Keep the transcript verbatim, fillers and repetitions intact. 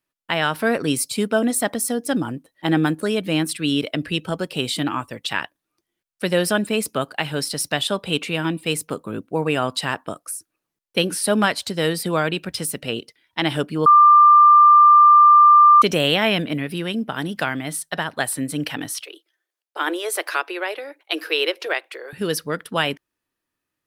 I offer at least two bonus episodes a month and a monthly advanced read and pre-publication author chat. For those on Facebook, I host a special Patreon Facebook group where we all chat books. Thanks so much to those who already participate, and I hope you will. Today, I am interviewing Bonnie Garmis about lessons in chemistry. Bonnie is a copywriter and creative director who has worked widely.